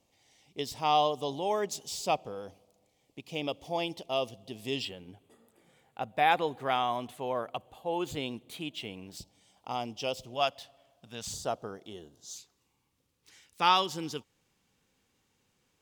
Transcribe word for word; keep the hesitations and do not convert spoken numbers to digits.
is how the Lord's Supper became a point of division, a battleground for opposing teachings on just what this supper is. Thousands of